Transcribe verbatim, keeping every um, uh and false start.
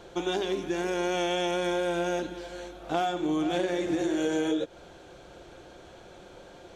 منيدل أمنيدل